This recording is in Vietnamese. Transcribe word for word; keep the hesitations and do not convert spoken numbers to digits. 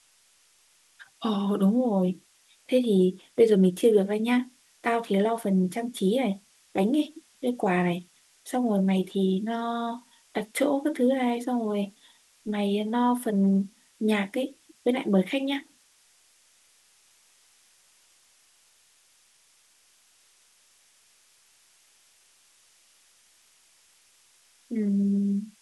Ờ đúng rồi. Thế thì bây giờ mình chia việc ra nhá. Tao thì lo phần trang trí này, bánh này, với quà này. Xong rồi mày thì nó đặt chỗ các thứ này. Xong rồi mày lo phần nhạc ấy, với lại mời khách nhá. Ừm,